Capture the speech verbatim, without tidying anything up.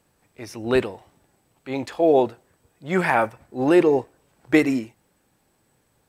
is little. Being told, you have little bitty